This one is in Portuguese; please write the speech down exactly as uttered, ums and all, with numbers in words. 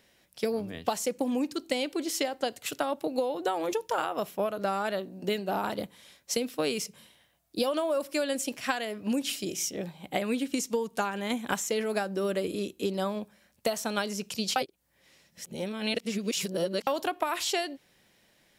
Que eu Realmente. passei por muito tempo de ser atleta que chutava pro gol da onde eu tava, fora da área, dentro da área. Sempre foi isso. E eu, não, eu fiquei olhando assim, cara, é muito difícil. É muito difícil voltar, né, a ser jogadora e, e não ter essa análise crítica. De maneira de A outra parte é